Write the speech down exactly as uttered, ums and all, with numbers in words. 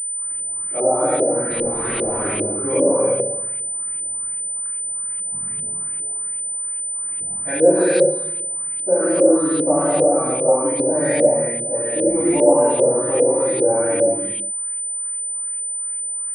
大家好，我是哥。And this third verse talks about what we say, and even more so,